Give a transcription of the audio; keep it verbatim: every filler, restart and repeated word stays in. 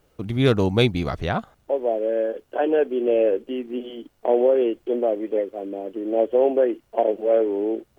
ဒီပြီးတော့မိတ်ပြီပါဗျာဟုတ်ပါတယ်တိုင်းနယ်ပြည်နယ်အသီးသီးအောင်ပွဲကျင်းပပြီးတဲ့အခါမှာဒီနောက်ဆုံးပိတ်အောင်ပွဲကို